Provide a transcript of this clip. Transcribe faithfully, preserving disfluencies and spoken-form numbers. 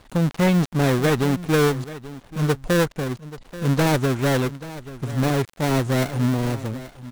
contains my wedding clothes and the portrait and other relics of my father and mother.